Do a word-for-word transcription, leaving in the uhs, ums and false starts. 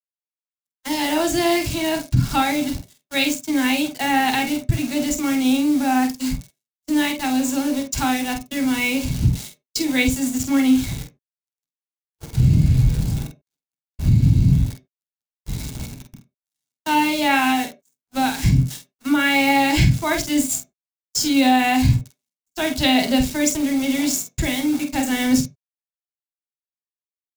Uh, that was a kind of hard race tonight. Uh, I did pretty good this morning, but tonight I was a little bit tired after my two races this morning. I, uh, but my uh, force is to uh, start uh, the first one hundred meters sprint because I am